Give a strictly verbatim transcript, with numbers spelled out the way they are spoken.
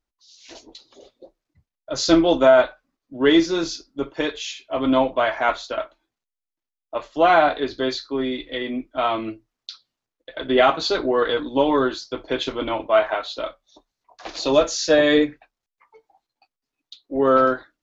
a symbol that raises the pitch of a note by a half step. A flat is basically a um, the opposite, where it lowers the pitch of a note by a half step. So let's say we're